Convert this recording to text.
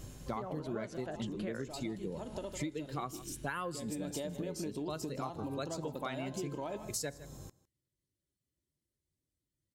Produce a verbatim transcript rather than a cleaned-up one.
Doctor directed and delivered to your door. Treatment costs thousands less than places, plus they offer flexible financing, except